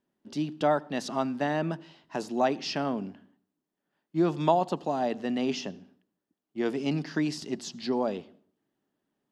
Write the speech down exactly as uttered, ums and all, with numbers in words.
Deep darkness, on them has light shone. You have multiplied the nation. You have increased its joy.